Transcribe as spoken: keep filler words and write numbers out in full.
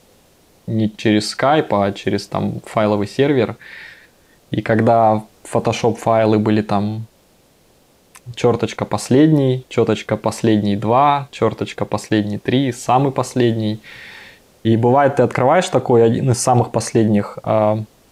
не через Skype, а через там файловый сервер. И когда Photoshop файлы были там черточка последний, черточка последний два, черточка последний три, самый последний. И бывает, ты открываешь такой, один из самых последних,